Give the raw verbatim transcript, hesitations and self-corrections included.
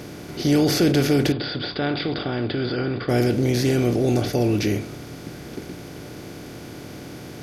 He also devoted substantial time to his own private museum of ornithology.